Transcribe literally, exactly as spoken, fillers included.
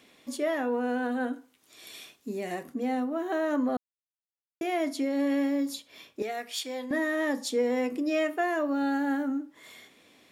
działa, jak miałam wiedzieć, jak się na Cię gniewałam.